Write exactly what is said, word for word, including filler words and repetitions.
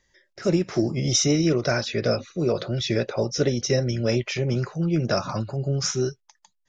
特里普与一些耶鲁大学的富有同学投资了一间名为殖民空运的航空公司。